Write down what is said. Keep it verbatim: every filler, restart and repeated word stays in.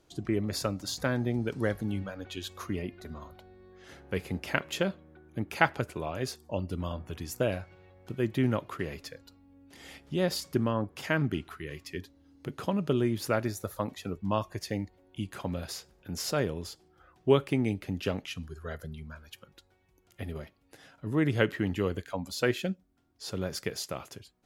to be a misunderstanding that revenue managers create demand. They can capture and capitalize on demand that is there, but they do not create it. Yes, demand can be created, but Connor believes that is the function of marketing, e-commerce, and sales, working in conjunction with revenue management. Anyway, I really hope you enjoy the conversation, so let's get started.